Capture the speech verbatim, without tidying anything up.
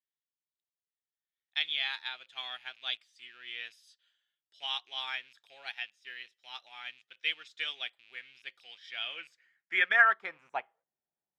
And yeah, Avatar had, like, serious plot lines. Korra had serious plot lines, but they were still, like, whimsical shows. The Americans is, like,